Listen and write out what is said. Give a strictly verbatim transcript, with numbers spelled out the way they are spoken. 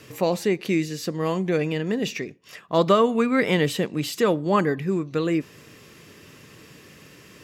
falsely accused of some wrongdoing in a ministry. Although we were innocent, we still wondered who would believe.